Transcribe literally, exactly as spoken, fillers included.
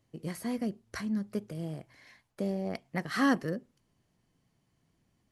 野菜がいっぱい乗ってて、で、なんかハーブ